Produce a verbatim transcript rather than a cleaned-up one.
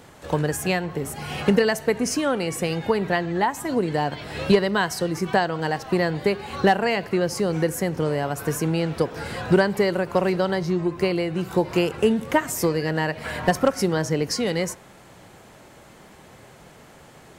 comerciantes. Entre las peticiones se encuentran la seguridad y además solicitaron al aspirante la reactivación del centro de abastecimiento. Durante el recorrido, Nayib Bukele dijo que en caso de ganar las próximas elecciones,